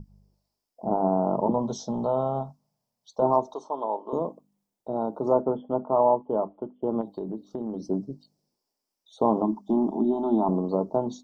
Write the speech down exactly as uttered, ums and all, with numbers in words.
Ee, onun dışında işte hafta sonu oldu. Ee, kız arkadaşımla kahvaltı yaptık, yemek yedik, film izledik. Sonra bugün yeni uyandım zaten.